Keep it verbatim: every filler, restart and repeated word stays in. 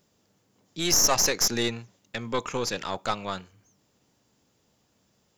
East Sussex Lane, Amber Close and Hougang one.